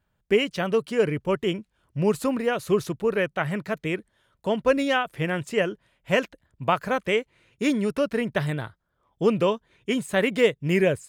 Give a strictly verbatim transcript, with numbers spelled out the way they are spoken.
ᱯᱮᱼᱪᱟᱸᱫᱳᱠᱤᱭᱟᱹ ᱨᱤᱯᱳᱨᱴᱤᱝ ᱢᱩᱨᱥᱩᱢ ᱨᱮᱭᱟᱜ ᱥᱩᱨᱥᱩᱯᱩᱨ ᱨᱮ ᱛᱟᱦᱮᱱ ᱠᱷᱟᱹᱛᱤᱨ ᱠᱳᱢᱯᱟᱱᱤᱭᱟᱜ ᱯᱷᱤᱱᱟᱱᱥᱤᱭᱟᱞ ᱦᱮᱞᱛᱷ ᱵᱟᱠᱷᱨᱟᱛᱮ ᱤᱧ ᱧᱩᱛᱟᱹᱛ ᱨᱤᱧ ᱛᱟᱦᱮᱱᱟ ᱩᱱᱫᱚ ᱤᱧ ᱥᱟᱹᱨᱤᱜᱮ ᱱᱤᱨᱟᱹᱥ ᱾